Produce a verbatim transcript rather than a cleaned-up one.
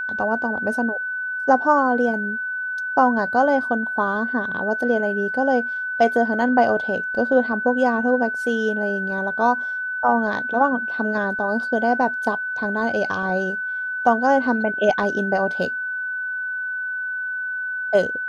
ตองว่าตองแบบไม่สนุกแล้วพอเรียนตองอ่ะก็เลยค้นคว้าหาว่าจะเรียนอะไรดีก็เลยไปเจอทางด้านไบโอเทคก็คือทำพวกยาพวกวัคซีนอะไรอย่างเงี้ยแล้วก็ตองอ่ะระหว่างทำงานตองก็คือได้แบบจับทางด้าน เอ ไอ ตองก็เลยทำเป็น เอ ไอ in Biotech เออ